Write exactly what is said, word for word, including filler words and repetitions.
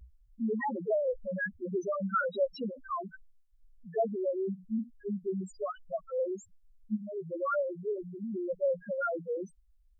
你看的这个呢，就是说你要说基本上，gradually into this one of those, you know, the way you really go through those